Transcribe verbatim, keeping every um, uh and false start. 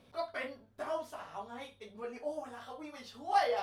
ก็เป็นเจ้าสาวไงไอ้มาริโอเวลาเขาวิ่งไปช่วยอ่ะ